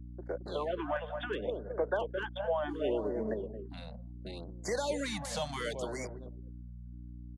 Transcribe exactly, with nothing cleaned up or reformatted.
Okay. No other way of doing it, but that, that's why I'm here with you. Did I read somewhere at the week